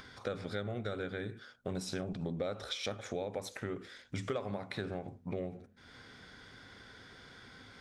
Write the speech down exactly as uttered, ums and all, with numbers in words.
T'as vraiment galéré en essayant de me battre chaque fois parce que je peux la remarquer genre, dans